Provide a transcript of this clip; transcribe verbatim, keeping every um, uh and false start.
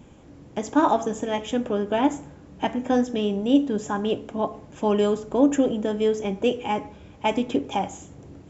as part of the selection process applicants may need to submit portfolios go through interviews and take at aptitude tests